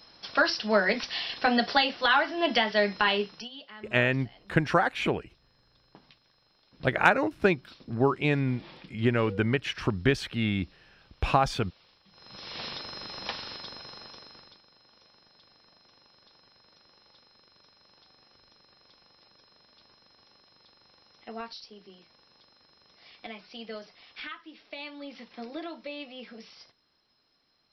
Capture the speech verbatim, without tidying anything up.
First words from the play Flowers in the Desert by D M And contractually. Like, I don't think we're in, you know, the Mitch Trubisky possibility. I watch T V, and I see those happy families with the little baby who's